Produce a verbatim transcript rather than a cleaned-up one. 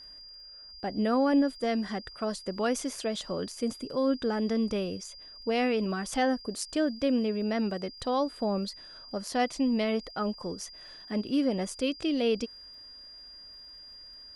But no one of them had crossed the boys' threshold since the old London days, wherein Marcella could still dimly remember the tall forms of certain Merritt uncles, and even a stately lady